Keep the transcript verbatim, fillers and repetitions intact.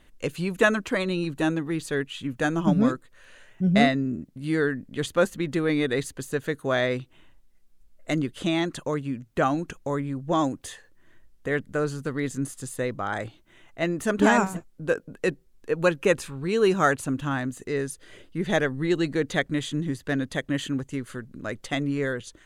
If you've done the training, you've done the research, you've done the homework, mm-hmm. and you're you're supposed to be doing it a specific way, and you can't, or you don't, or you won't, there those are the reasons to say bye. And sometimes yeah. the it, it what gets really hard sometimes is you've had a really good technician who's been a technician with you for like ten years,